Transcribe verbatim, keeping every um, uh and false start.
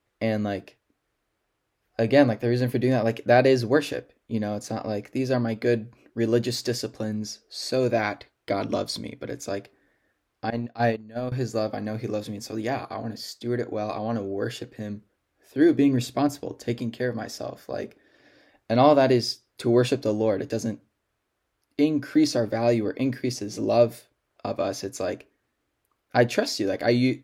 And like, again, like the reason for doing that, like that is worship. You know, it's not like these are my good religious disciplines so that God loves me, but it's like, I, I know his love. I know he loves me. And so, yeah, I want to steward it well. I want to worship him through being responsible, taking care of myself. Like, and all that is to worship the Lord. It doesn't increase our value or increase his love of us. It's like, I trust you. Like I,